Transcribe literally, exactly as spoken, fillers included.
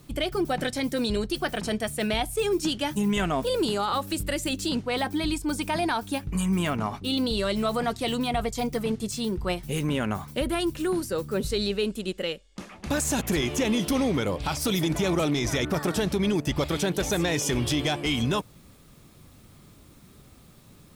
tre con quattrocento minuti, quattrocento sms e un giga. Il mio no. Il mio Office trecentosessantacinque e la playlist musicale Nokia. Il mio no. Il mio è il nuovo Nokia Lumia novecentoventicinque. E il mio no. Ed è incluso con Scegli venti di tre. Passa a tre, tieni il tuo numero. A soli venti euro al mese hai quattrocento minuti, quattrocento sms, un giga e il no.